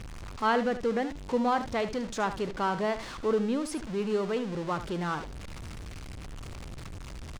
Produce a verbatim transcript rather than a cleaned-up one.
ஆல்பத்துடன் Kumar title ட்ராக்கிற்காக ஒரு music வீடியோவை உருவாக்கினார்.